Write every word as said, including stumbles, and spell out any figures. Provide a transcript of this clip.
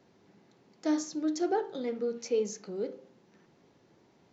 Does Murtabak Lembu taste good?